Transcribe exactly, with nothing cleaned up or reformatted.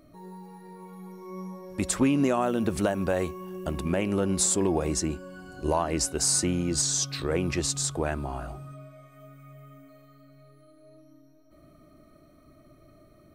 Between the island of Lembe and mainland Sulawesi lies the sea's strangest square mile.